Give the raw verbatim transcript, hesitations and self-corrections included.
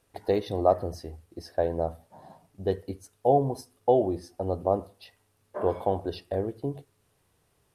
Computation latency is high enough that it's almost always an advantage to accomplish everything